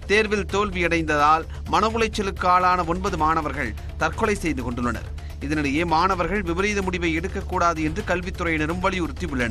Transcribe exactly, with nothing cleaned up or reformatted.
தேர்வில் தோல்வியடைந்ததால் மன உளைச்சலுக்கு ஆளான ஒன்பது மாணவர்கள் தற்கொலை செய்து கொண்டுள்ளனர். இதனிடையே மாணவர்கள் விபரீத முடிவை எடுக்கக்கூடாது என்று கல்வித்துறையினரும் வலியுறுத்தியுள்ளனர்.